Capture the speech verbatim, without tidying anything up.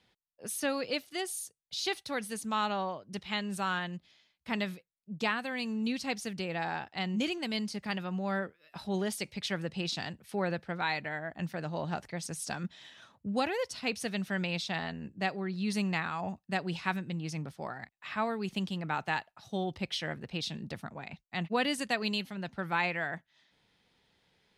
So if this shift towards this model depends on kind of gathering new types of data and knitting them into kind of a more holistic picture of the patient for the provider and for the whole healthcare system, what are the types of information that we're using now that we haven't been using before? How are we thinking about that whole picture of the patient in a different way? And what is it that we need from the provider